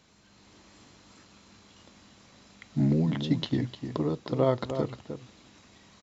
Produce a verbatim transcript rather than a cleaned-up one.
мультики про трактор